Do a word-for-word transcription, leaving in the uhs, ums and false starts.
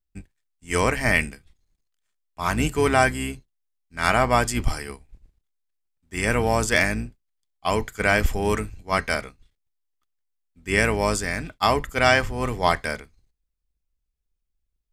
Your hand. पानीको लागि नाराबाजी भयो। There was an outcry for water. There was an outcry for water.